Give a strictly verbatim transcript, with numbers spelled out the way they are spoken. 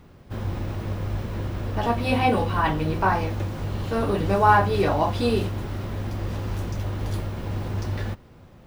แล้วถ้าพี่ให้หนูผ่านนี้ไปเรื่องอื่นไม่ว่าพี่เหรอพี่